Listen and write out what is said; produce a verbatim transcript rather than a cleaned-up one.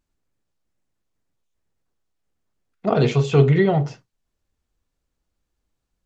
Ah, les chaussures gluantes.